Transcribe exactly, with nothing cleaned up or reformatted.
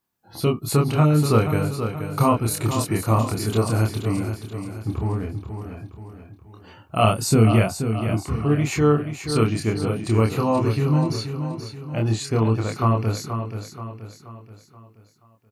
So sometimes like a, like a compass could just be a compass. It doesn't have to be important. Uh, so yeah, so yeah, I'm pretty sure. So just goes, uh, do I kill all the humans? And then just gotta look at that compass.